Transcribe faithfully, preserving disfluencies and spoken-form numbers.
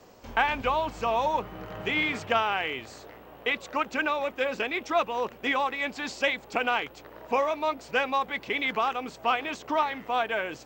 And also, these guys. It's good to know if there's any trouble, the audience is safe tonight. For amongst them are Bikini Bottom's finest crime fighters.